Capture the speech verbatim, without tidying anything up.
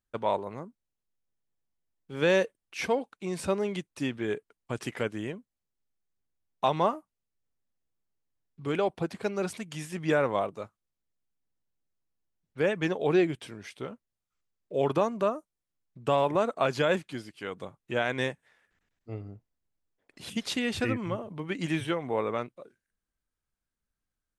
bağlanan ve çok insanın gittiği bir patika diyeyim. Ama böyle o patikanın arasında gizli bir yer vardı. Ve beni oraya götürmüştü. Oradan da dağlar acayip gözüküyordu. Yani Hı hı. hiç şey yaşadın Keyifli. mı? Bu bir illüzyon bu arada. Ben